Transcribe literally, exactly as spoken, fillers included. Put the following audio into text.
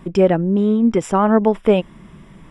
did a mean, dishonorable thing.